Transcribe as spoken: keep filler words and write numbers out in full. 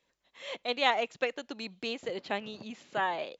and they are expected to be based at the Changi East side